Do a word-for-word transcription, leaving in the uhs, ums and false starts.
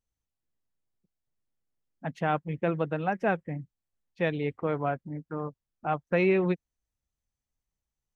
अच्छा, आप व्हीकल बदलना चाहते हैं। चलिए कोई बात नहीं, तो आप सही है।